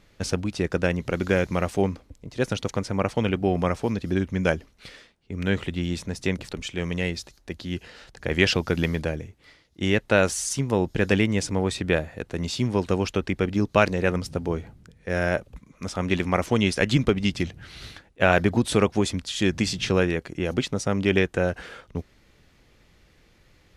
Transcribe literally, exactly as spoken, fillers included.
события, когда они пробегают марафон. Интересно, что в конце марафона, любого марафона, тебе дают медаль. И у многих людей есть на стенке, в том числе у меня есть такие, такая вешалка для медалей. И это символ преодоления самого себя. Это не символ того, что ты победил парня рядом с тобой. Э, на самом деле в марафоне есть один победитель, а бегут сорок восемь тысяч человек. И обычно, на самом деле, это... Ну,